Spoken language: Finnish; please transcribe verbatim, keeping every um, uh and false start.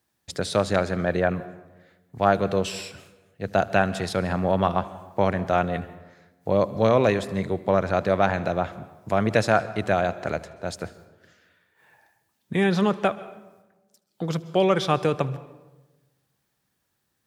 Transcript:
sosiaalisen median vaikutus, ja tämän siis on ihan mun omaa pohdintaa, niin voi, voi olla just niin kuin polarisaatio vähentävä, vai mitä sä itse ajattelet tästä? Niin en sano, että onko se polarisaatiota